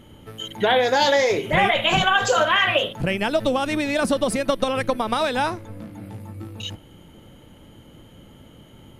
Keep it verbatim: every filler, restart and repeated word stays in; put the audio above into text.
Dale, dale. Dale, que es el ocho, dale. Reinaldo, tú vas a dividir esos doscientos dólares con mamá, ¿verdad?